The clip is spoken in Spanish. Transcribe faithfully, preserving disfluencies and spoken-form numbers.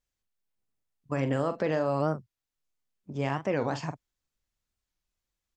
Bueno, pero ya, pero vas a,